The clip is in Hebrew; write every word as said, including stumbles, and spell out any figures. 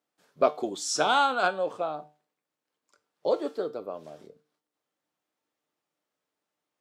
בקורסן הנוחה. עוד יותר דבר מעניין.